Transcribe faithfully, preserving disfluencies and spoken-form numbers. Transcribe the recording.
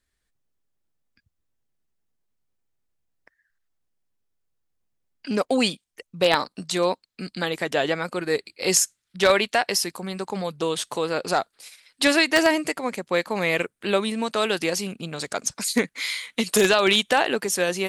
No, uy, vea, yo, m- marica, ya, ya me acordé. Es, yo ahorita estoy comiendo como dos cosas. O sea, yo soy de esa gente como que puede comer lo mismo todos los días y, y no se cansa. Entonces ahorita lo que estoy haciendo